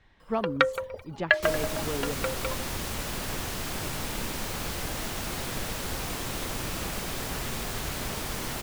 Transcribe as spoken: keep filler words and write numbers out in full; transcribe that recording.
Crumbs, ejaculated William.